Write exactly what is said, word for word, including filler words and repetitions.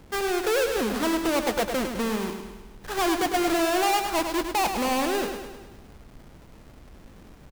มันก็เห็นทำตัวปกติดีใครจะไปรู้ว่าเขาคิดแบบนั้น